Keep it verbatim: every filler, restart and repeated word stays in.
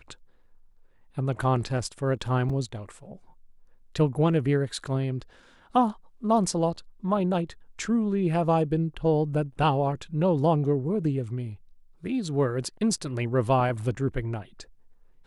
wept, and the contest for a time was doubtful, till Guinevere exclaimed, "Ah, Launcelot, my knight, truly have I been told that thou art no longer worthy of me." These words instantly revived the drooping knight.